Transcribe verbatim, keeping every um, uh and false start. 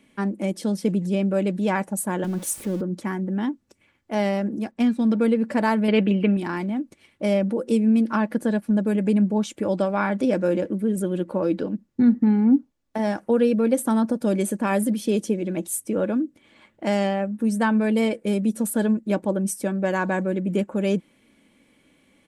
Ben e, çalışabileceğim böyle bir yer tasarlamak istiyordum kendime. Ee, ya en sonunda böyle bir karar verebildim yani. Ee, bu evimin arka tarafında böyle benim boş bir oda vardı ya böyle ıvır zıvırı koydum. Hı hı. Ee, orayı böyle sanat atölyesi tarzı bir şeye çevirmek istiyorum. Ee, bu yüzden böyle e, bir tasarım yapalım istiyorum beraber böyle bir dekore.